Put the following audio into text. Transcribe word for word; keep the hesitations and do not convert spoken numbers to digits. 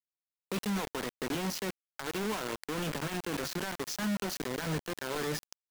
Hoy tengo por experiencia averiguado que únicamente los grandes santos y los grandes pecadores